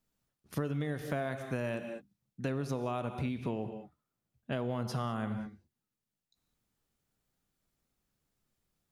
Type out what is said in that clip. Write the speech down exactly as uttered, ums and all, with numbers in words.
for the mere fact that there was a lot of people at one time